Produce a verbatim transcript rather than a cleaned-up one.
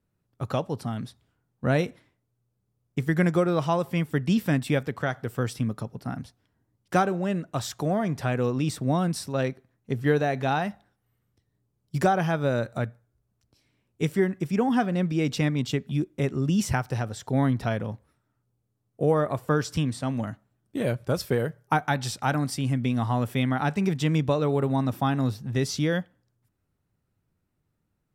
a couple times, right? If you're going to go to the Hall of Fame for defense, you have to crack the first team a couple times. Got to win a scoring title at least once. Like, if you're that guy, you got to have a, a if you're if you don't have an N B A championship, you at least have to have a scoring title or a first team somewhere. Yeah, that's fair. I, I just I don't see him being a Hall of Famer. I think if Jimmy Butler would have won the finals this year,